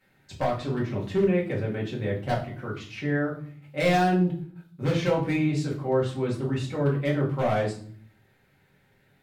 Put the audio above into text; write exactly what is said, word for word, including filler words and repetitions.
Spock's original tunic. As I mentioned, they had Captain Kirk's chair. And the showpiece, of course, was the restored Enterprise.